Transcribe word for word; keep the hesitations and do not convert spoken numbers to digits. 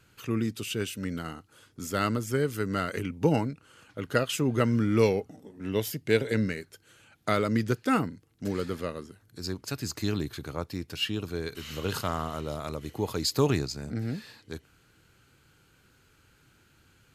יכלו להתאושש מן הזעם הזה ומהעלבון, על כך שהוא גם לא, לא סיפר אמת על עמידתם מול הדבר הזה. זה קצת הזכיר לי, כשקראתי את השיר ודבריך על, על הוויכוח ההיסטורי הזה, mm-hmm. זה